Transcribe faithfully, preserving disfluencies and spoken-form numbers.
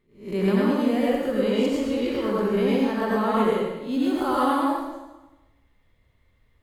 தினமும் நேரத்துக்கு வேலைக்கு வீட்டுக்கு வந்துடுவேன் அந்த மாடு இன்னும் காணோம்.